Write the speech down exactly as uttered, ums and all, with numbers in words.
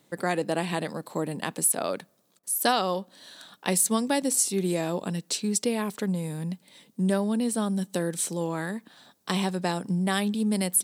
regretted that I hadn't recorded an episode. So I swung by the studio on a Tuesday afternoon. No one is on the third floor. I have about ninety minutes